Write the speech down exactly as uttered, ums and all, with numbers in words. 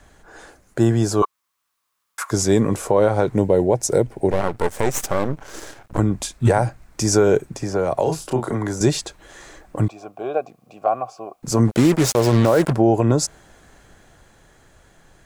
Baby so gesehen und vorher halt nur bei WhatsApp oder halt bei FaceTime. Und mhm. ja, diese, dieser Ausdruck im Gesicht und diese Bilder, die, die waren noch so, so ein Baby, es war so ein Neugeborenes.